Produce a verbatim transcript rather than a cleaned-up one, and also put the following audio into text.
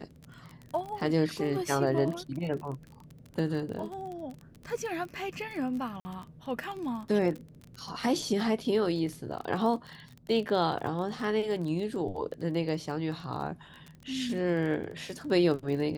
哦，他就是讲的人体面貌。对对对。哦，他竟然拍真人版了，好看吗？对，好还行，还挺有意思的。然后那个，然后他那个女主的那个小女孩是、嗯、是特别有名的一